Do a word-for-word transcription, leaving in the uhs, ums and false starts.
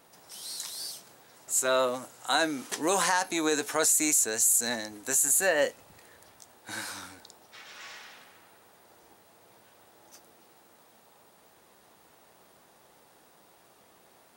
So I'm real happy with the prosthesis, and this is it.